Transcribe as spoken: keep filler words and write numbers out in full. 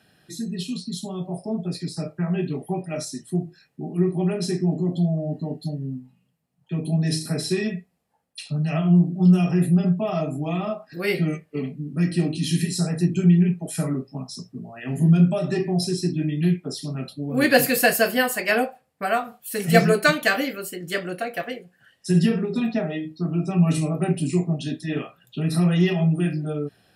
C'est des choses qui sont importantes parce que ça permet de replacer. Faut, le problème, c'est que quand on, quand, on, quand on est stressé, on n'arrive même pas à voir oui. que, euh, bah, qu'il, qu'il suffit de s'arrêter deux minutes pour faire le point, simplement. Et on ne veut même pas dépenser ces deux minutes parce qu'on a trop... Oui, parce que ça, ça vient, ça galope. Voilà. C'est le diablotin qui arrive. C'est le diablotin qui arrive. C'est le diablotin qui arrive. Diablotin, moi, je me rappelle toujours quand j'étais... Euh, j'avais travaillé en Nouvelle...